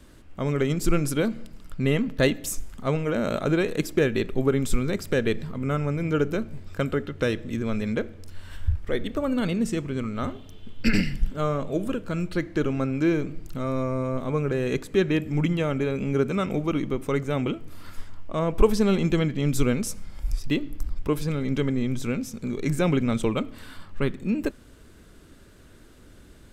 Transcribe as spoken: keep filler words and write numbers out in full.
அவங்களோட இன்சூரன்ஸில் name types அவங்கள அதில் எக்ஸ்பயர் டேட் ஒவ்வொரு இன்சூரன்ஸும் எக்ஸ்பயர் டேட் அப்போ நான் வந்து இந்த இடத்த கண்ட்ராக்டர் டைப் இது வந்து ரைட் இப்போ வந்து நான் என்ன செய்ய போகிறேன்னா ஒவ்வொரு கண்ட்ராக்டரும் வந்து அவங்களுடைய எக்ஸ்பயர் டேட் முடிஞ்சாண்டுங்கிறத நான் ஒவ்வொரு இப்போ for example professional intermediate insurance சரி ப்ரொஃபஷனல் இன்டர்மீடியட் இன்சூரன்ஸ் எக்ஸாம்பிளுக்கு நான் சொல்கிறேன் ரைட் இந்த